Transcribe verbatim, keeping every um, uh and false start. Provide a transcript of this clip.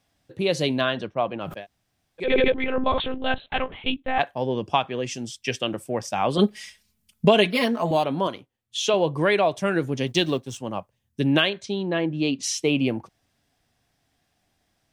The P S A nines are probably not bad. three hundred bucks or less, I don't hate that, although the population's just under four thousand. But again, a lot of money. So a great alternative, which I did look this one up, the nineteen ninety-eight Stadium